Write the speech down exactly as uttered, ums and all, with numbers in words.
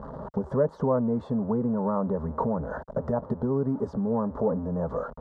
With threats to our nation waiting around every corner, adaptability is more important than ever.